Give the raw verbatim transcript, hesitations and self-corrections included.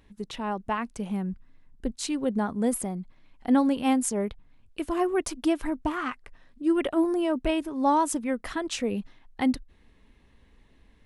the child back to him, but she would not listen, and only answered, "If I were to give her back, you would only obey the laws of your country, and